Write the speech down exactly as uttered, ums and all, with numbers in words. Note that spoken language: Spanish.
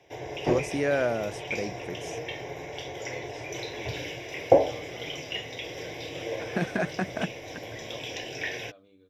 Tú hacías breakfast. Este, yo soy como que actor de doblaje, amigos.